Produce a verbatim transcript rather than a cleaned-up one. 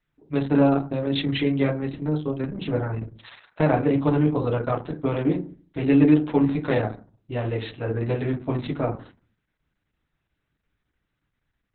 Mesela Mehmet Şimşek'in gelmesinden sonra dedim ki ben hani herhalde ekonomik olarak artık böyle bir belirli bir politikaya yerleştiler. Belirli bir politika